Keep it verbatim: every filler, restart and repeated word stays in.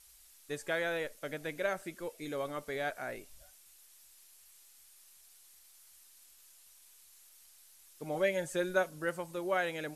descarga de paquetes gráficos y lo van a pegar ahí. Como ven en Zelda Breath of the Wild, en el